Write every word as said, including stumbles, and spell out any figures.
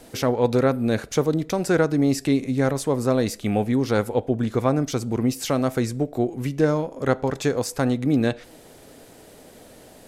Słyszał od radnych. Przewodniczący Rady Miejskiej Jarosław Zalejski mówił, że w opublikowanym przez burmistrza na Facebooku wideo raporcie o stanie gminy